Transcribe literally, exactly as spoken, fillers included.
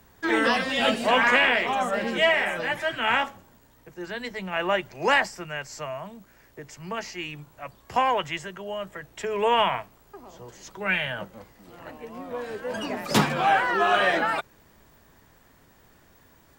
Okay, yeah, that's enough. If there's anything I liked less than that song, it's mushy apologies that go on for too long. So scram.